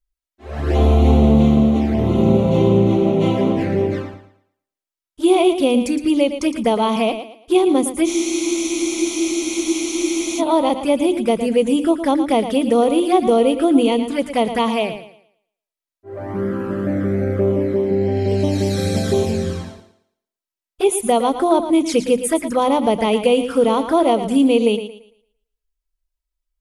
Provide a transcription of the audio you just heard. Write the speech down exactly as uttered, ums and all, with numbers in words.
यह एक एंटीपिलेप्टिक दवा है। यह मस्तिष्क और अत्यधिक गतिविधि को कम करके दौरे या दौरे को नियंत्रित करता है। इस दवा को अपने चिकित्सक द्वारा बताई गई खुराक और अवधि में लें।